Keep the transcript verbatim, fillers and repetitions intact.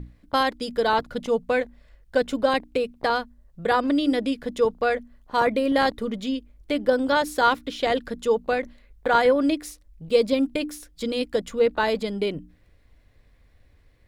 भारती करात खचोपड़, kachuga टेक्टा, ब्राह्मणी नदी खचोपड़, hardella thurjii ते Ganga soft शैल्ल खचोपड़, Trionyx gangeticus जनेह् कछुए पाए जंदे न।